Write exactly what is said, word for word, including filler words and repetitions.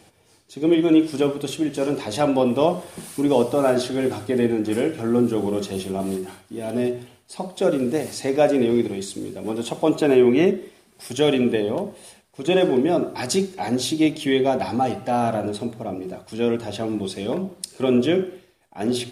지금 읽은 이 구 절부터 십일 절은 다시 한 번 더 우리가 어떤 안식을 갖게 되는지를 결론적으로 제시를 합니다. 이 안에 석절인데 세 가지 내용이 들어있습니다. 먼저 첫 번째 내용이 구 절인데요. 구 절에 보면 아직 안식의 기회가 남아있다라는 선포를 합니다. 구 절을 다시 한번 보세요. 그런즉 안식